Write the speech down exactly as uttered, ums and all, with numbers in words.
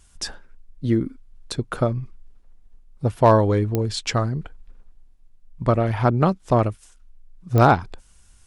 you to come," the faraway voice chimed. "But I had not thought of that."